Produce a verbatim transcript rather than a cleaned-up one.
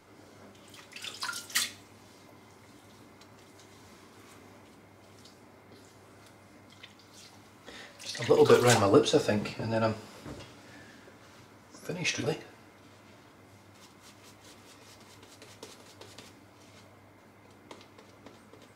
Just a little bit around my lips I think, and then I'm finished really.